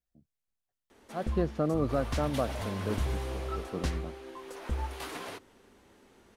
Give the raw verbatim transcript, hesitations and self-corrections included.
Kaç kez sana uzaktan baktım dört yüz fotoğrafından.